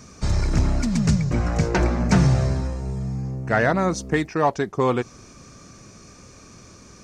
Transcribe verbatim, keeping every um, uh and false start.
Guyana's Patriotic Coalition